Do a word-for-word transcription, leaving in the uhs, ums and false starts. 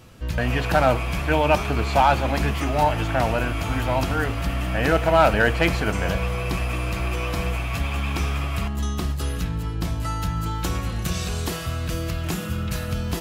And you just kind of fill it up to the size and length that you want, just kind of let it freeze on through. And it'll come out of there. It takes it a minute.